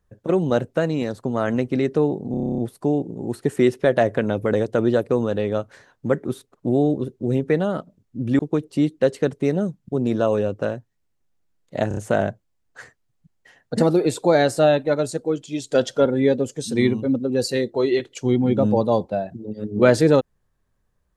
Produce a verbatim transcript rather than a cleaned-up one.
पर वो मरता नहीं है, उसको मारने के लिए तो वो- उसको उसके फेस पे अटैक करना पड़ेगा तभी जाके वो मरेगा। बट उस वो उस- वहीं पे ना ब्लू कोई चीज टच करती है ना, वो नीला हो जाता है। ऐसा है। अच्छा मतलब इसको ऐसा है कि अगर से कोई चीज टच कर रही है तो उसके शरीर हम्म। पे मतलब जैसे कोई एक छुई मुई का हम्म। पौधा होता है हम्म। वैसे ही